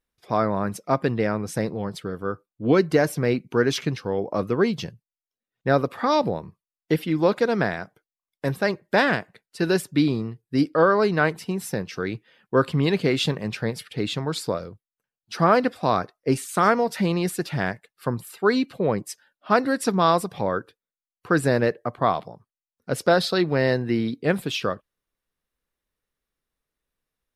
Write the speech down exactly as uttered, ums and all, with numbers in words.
supply lines up and down the Saint Lawrence River would decimate British control of the region. Now, the problem, if you look at a map and think back to this being the early nineteenth century where communication and transportation were slow, trying to plot a simultaneous attack from three points hundreds of miles apart presented a problem, especially when the infrastructure